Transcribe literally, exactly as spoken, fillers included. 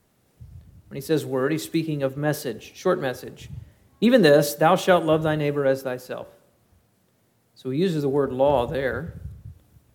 When he says word, he's speaking of message, short message. Even this, thou shalt love thy neighbor as thyself. So he uses the word law there.